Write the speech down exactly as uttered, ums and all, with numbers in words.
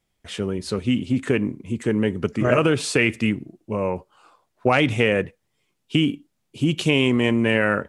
actually. So he he couldn't he couldn't make it. But the right. other safety, well, Whitehead, he he came in there